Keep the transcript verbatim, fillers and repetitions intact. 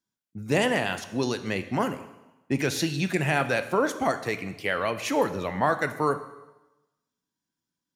Then ask, will it make money? Because see, you can have that first part taken care of. Sure, there's a market for